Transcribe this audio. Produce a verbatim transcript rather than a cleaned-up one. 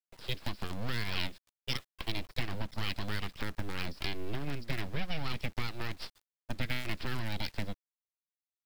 It was alive. Yeah, and it's gonna look like a lot of compromise, and no one's gonna really like it that much, but they're gonna tolerate it because